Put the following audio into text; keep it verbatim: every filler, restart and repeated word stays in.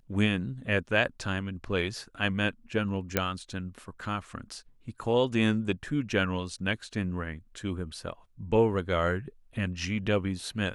when, at that time and place, I met General Johnston for conference. He called in the two generals next in rank to himself, Beauregard and G W Smith.